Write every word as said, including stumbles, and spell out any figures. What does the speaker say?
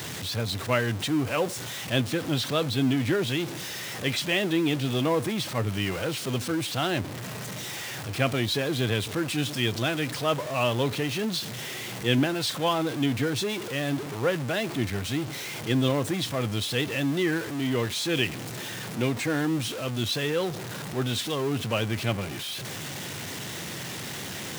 has acquired two health and fitness clubs in New Jersey, expanding into the northeast part of the U S for the first time. The company says it has purchased the Atlantic Club uh, locations in Manasquan, New Jersey, and Red Bank, New Jersey, in the northeast part of the state and near New York City. No terms of the sale were disclosed by the companies.